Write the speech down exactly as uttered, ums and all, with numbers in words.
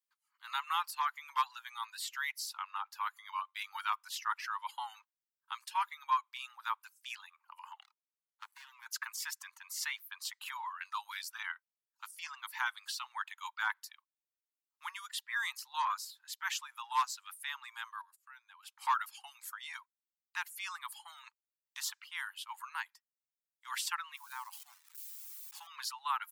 And I'm not talking about living on the streets, I'm not talking about being without the structure of a home, I'm talking about being without the feeling of a home. A feeling that's consistent and safe and secure and always there. A feeling of having somewhere to go back to. When you experience loss, especially the loss of a family member or friend that was part of home for you, that feeling of home disappears overnight. You are suddenly without a home. Home is a lot of